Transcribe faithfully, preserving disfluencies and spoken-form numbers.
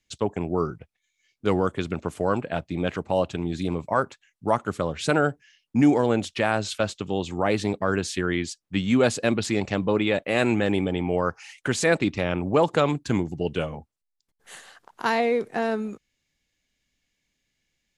spoken word. The work has been performed at the Metropolitan Museum of Art, Rockefeller Center, New Orleans Jazz Festival's Rising Artist Series, the U S Embassy in Cambodia, and many, many more. Chrysanthi Tan, welcome to Movable Dough. I um